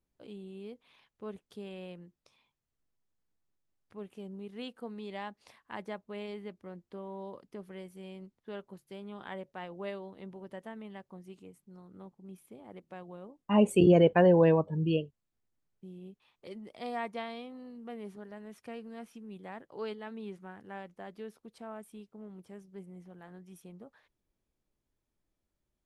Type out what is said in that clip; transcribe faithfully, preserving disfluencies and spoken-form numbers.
ir porque porque es muy rico. Mira, allá pues de pronto te ofrecen suero costeño, arepa de huevo. En Bogotá también la consigues. ¿No, no comiste arepa de huevo? Ay, sí, arepa de huevo también. Sí. En- eh, allá en Venezuela no es que hay una similar o es la misma. La verdad, yo he escuchado así como muchos venezolanos diciendo